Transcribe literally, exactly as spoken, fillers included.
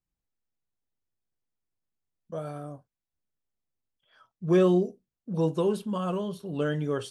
Wow. Will will those models learn your